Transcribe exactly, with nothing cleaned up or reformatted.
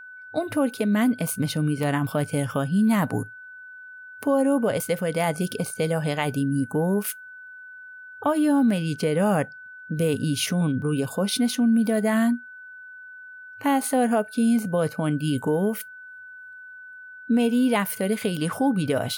اونطور که من اسمشو میذارم خاطرخواهی نبود. پوآرو با استفاده از یک اصطلاح قدیمی گفت: آیا مری جرارد به ایشون روی خوش نشون میدادن؟ پس سار هاپکینز با تندی گفت: مری رفتار خیلی خوبی داشت.